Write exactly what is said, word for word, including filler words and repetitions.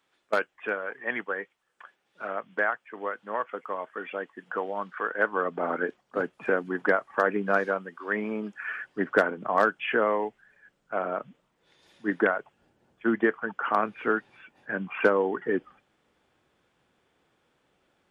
But uh, anyway, uh, back to what Norfolk offers. I could go on forever about it, but uh, we've got Friday Night on the Green. We've got an art show. Uh, we've got two different concerts, and so it's